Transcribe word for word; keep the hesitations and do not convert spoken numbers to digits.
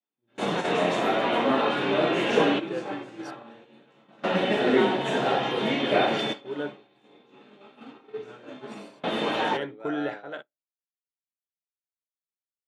كل حلقة